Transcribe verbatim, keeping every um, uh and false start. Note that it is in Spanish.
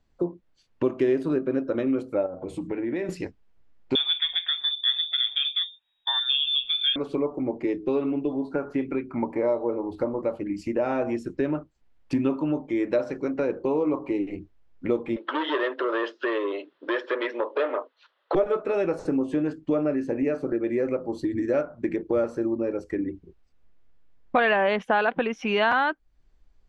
porque de eso depende también nuestra pues, supervivencia. No solo como que todo el mundo busca siempre como que, ah, bueno, buscamos la felicidad y ese tema, sino como que darse cuenta de todo lo que, lo que incluye dentro de este, de este mismo tema. ¿Cuál otra de las emociones tú analizarías o le verías la posibilidad de que pueda ser una de las que eliges? ¿Cuál era? Estaba la felicidad,